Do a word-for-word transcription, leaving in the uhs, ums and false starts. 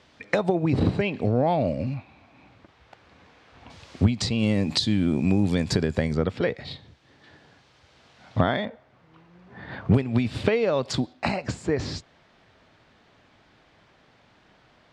whenever we think wrong, we tend to move into the things of the flesh, right? When we fail to access